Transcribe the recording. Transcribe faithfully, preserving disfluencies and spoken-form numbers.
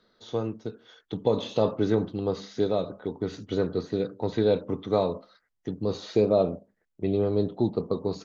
consoante, tu podes estar, por exemplo, numa sociedade que eu, por exemplo, eu considero Portugal tipo uma sociedade minimamente culta para conseguir